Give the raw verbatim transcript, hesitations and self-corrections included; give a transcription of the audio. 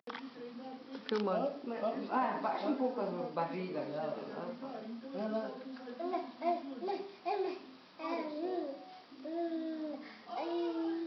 Come Ah, baixa um pouco a barriga dela. Ela...